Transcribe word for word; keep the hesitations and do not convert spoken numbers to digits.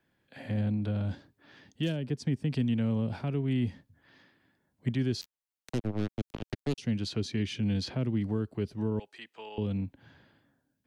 And uh, yeah, it gets me thinking, you know, how do we, we do this work with the Rural Exchange Association is how do we work with rural people and